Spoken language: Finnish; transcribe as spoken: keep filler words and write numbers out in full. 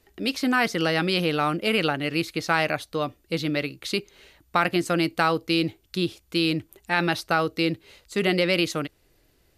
Miksi naisilla ja miehillä on erilainen riski sairastua esimerkiksi Parkinsonin tautiin, kihtiin, M S-tautiin, sydän- ja verisuoni?